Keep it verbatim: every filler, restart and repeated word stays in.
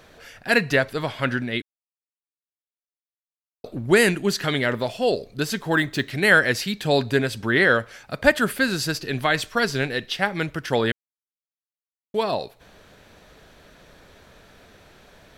at a depth of one hundred eight. Wind was coming out of the hole. This according to Kinnair, as he told Denis Briere, a petrophysicist and vice president at Chapman Petroleum. twelve.